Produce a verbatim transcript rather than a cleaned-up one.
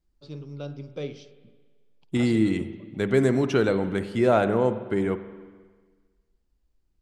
haciendo un landing page. Y depende mucho de la complejidad, ¿no? Pero